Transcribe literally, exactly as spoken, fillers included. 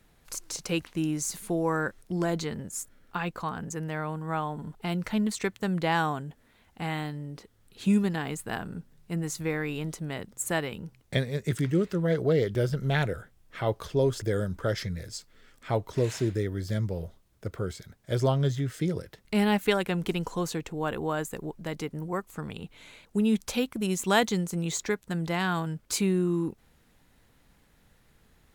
t- to take these four legends, icons in their own realm, and kind of strip them down and humanize them in this very intimate setting. And if you do it the right way, it doesn't matter how close their impression is, how closely they resemble the person, as long as you feel it. And I feel like I'm getting closer to what it was that w- that didn't work for me. When you take these legends and you strip them down to